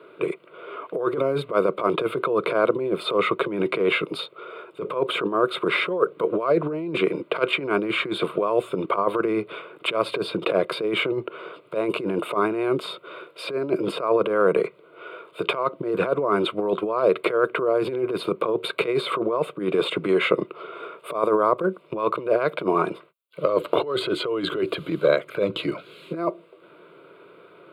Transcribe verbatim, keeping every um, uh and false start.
organized by the Pontifical Academy of Social Communications. The Pope's remarks were short but wide-ranging, touching on issues of wealth and poverty, justice and taxation, banking and finance, sin and solidarity. The talk made headlines worldwide, characterizing it as the Pope's case for wealth redistribution. Father Robert, welcome to Acton Line. Of course, it's always great to be back. Thank you. Now,